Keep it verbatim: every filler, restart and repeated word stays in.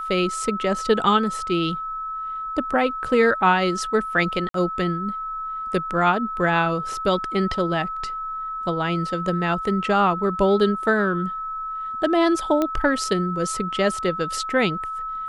face suggested honesty. The bright, clear eyes were frank and open. The broad brow spelt intellect. The lines of the mouth and jaw were bold and firm. The man's whole person was suggestive of strength,